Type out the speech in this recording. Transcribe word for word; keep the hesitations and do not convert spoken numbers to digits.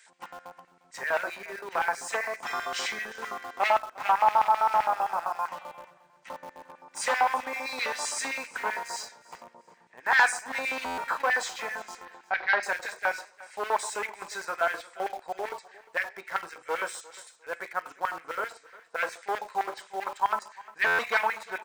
Tell you I set you apart. Tell me your secrets and ask me questions. Okay, so it just does four sequences of those four chords. That becomes a verse. That becomes one verse. Those four chords four times. Then we go into the